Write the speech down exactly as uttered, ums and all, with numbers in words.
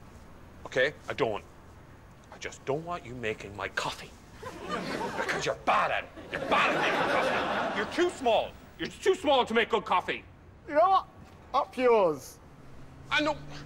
Okay? I don't. I just don't want you making my coffee. Because you're bad at it. You're bad at making coffee. You're too small. You're too small to make good coffee. You know what? Up yours. I know.